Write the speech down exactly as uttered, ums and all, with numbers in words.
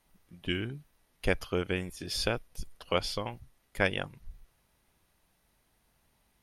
deux quatre-vingt-dix-sept trois cents Cayenne